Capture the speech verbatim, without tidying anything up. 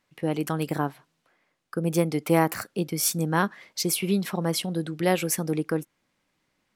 on peut aller dans les graves. Comédienne de théâtre et de cinéma, j'ai suivi une formation de doublage au sein de l'école